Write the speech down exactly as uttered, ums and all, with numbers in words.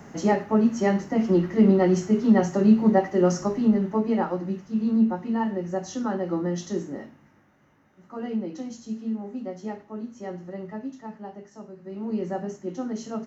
Jak policjant technik kryminalistyki na stoliku daktyloskopijnym pobiera odbitki linii papilarnych zatrzymanego mężczyzny. W kolejnej części filmu widać, jak policjant w rękawiczkach lateksowych wyjmuje zabezpieczone środki